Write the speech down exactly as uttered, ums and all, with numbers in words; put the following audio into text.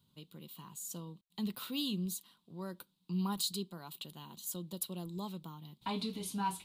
pretty fast. So, and the creams work much deeper after that. So that's what I love about it. I do this mask